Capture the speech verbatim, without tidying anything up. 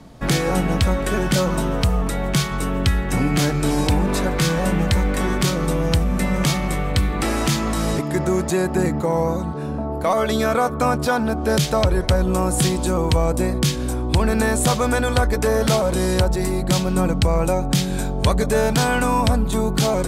दूजे they call कालियां रातां चन्न ते तारे पहलां सी जो वादे हुण ने सब मैनू लगदे लारे अज ही गम नाल पाला वगदे नैणों हंजू खार